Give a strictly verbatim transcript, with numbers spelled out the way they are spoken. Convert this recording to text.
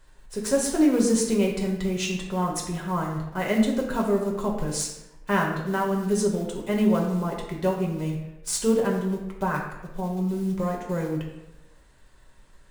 Successfully resisting a temptation to glance behind, I entered the cover of the coppice, and, now invisible to anyone who might be dogging me, stood and looked back upon the moon-bright road.